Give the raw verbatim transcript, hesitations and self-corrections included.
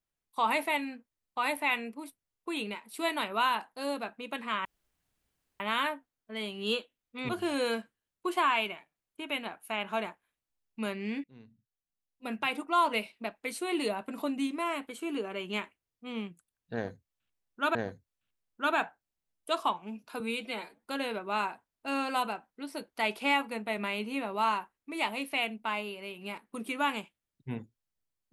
ขอให้แฟนขอให้แฟนผู้ผู้หญิงเนี่ยช่วยหน่อยว่าเออแบบมีปัญหานะอะไรอย่างนี้อืมก็คือผู้ชายเนี่ยที่เป็นแบบแฟนเขาเนี่ยเหมือนอืมเหมือนไปทุกรอบเลยแบบไปช่วยเหลือเป็นคนดีมากไปช่วยเหลืออะไรเงี้ยอืมเออแล้วแบบแล้วแบบเจ้าของทวีตเนี่ยก็เลยแบบว่าเออเราแบบรู้สึกใจแคบเกินไปไหมที่แบบว่าไม่อยากให้แฟนไปอะไรอย่างเงี้ยคุณคิดว่าไงอืม